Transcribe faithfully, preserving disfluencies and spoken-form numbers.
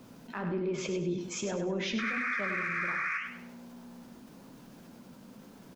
Ha delle sedi sia a Washington che a Londra.